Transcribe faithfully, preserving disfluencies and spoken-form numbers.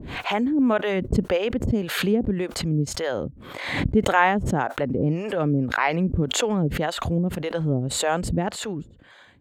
Han har måttet tilbagebetale flere beløb til ministeriet. Det drejer sig blandt andet om en regning på to hundrede og halvfjerds kroner for det, der hedder Sørens værtshus,